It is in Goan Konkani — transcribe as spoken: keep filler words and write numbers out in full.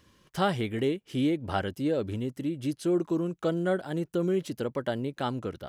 था हेगडे ही एक भारतीय अभिनेत्री जी चड करून कन्नड आनी तमीळ चित्रपटांनी काम करता.